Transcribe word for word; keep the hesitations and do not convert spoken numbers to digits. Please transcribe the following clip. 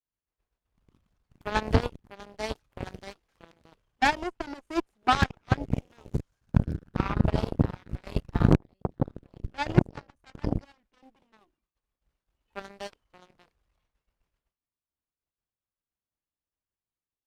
குழந்தை குழந்தை குழந்தை குழந்தை. Balance number six, boy, untrue. ஆம்பளை ஆம்பளை ஆம்பளை ஆம்பளை. Balance number seven, girl, twenty-nine. குழந்தை குழந்தை.